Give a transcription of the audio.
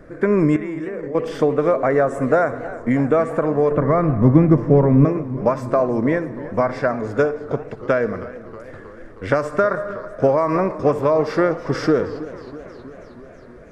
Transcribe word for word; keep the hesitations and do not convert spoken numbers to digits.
мерейлі отыз жылдығы аясында ұйымдастырылып отырған бүгінгі форумның басталуымен баршаңызды құттықтаймын. Жастар қоғамның қозғаушы күші.